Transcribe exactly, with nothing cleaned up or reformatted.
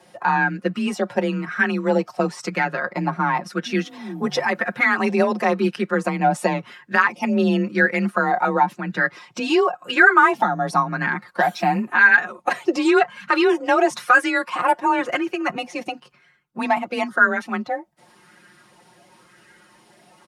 um, the bees are putting honey really close together in the hives, which usually, which I, apparently the old guy beekeepers I know say that can mean you're in for a rough winter. Do you, you're my farmer's almanac, Gretchen. Uh, do you, have you noticed fuzzier caterpillars? Anything that makes you think we might be in for a rough winter?